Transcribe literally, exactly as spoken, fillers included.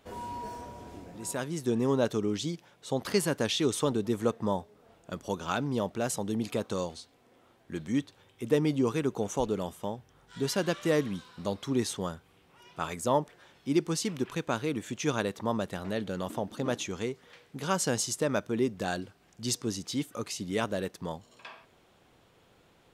Les services de néonatologie sont très attachés aux soins de développement, un programme mis en place en deux mille quatorze. Le but est d'améliorer le confort de l'enfant, de s'adapter à lui dans tous les soins. Par exemple, il est possible de préparer le futur allaitement maternel d'un enfant prématuré grâce à un système appelé D A L, dispositif auxiliaire d'allaitement.